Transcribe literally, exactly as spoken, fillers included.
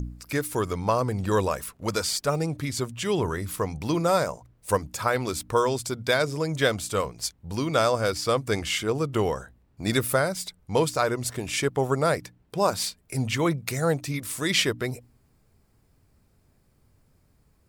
Gift for the mom in your life with a stunning piece of jewelry from Blue Nile. From timeless pearls to dazzling gemstones, Blue Nile has something she'll adore. Need it fast? Most items can ship overnight. Plus, enjoy guaranteed free shipping